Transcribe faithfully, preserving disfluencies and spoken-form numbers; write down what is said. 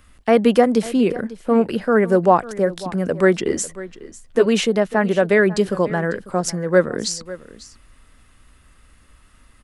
I had begun to fear, from what we heard of the watch they are keeping at the bridges, that we should have found it a very difficult matter of crossing the rivers.